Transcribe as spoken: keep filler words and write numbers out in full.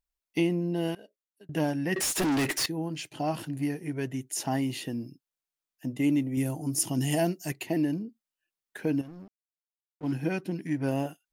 In äh, der letzten Lektion sprachen wir über die Zeichen, in denen wir unseren Herrn erkennen können und hörten über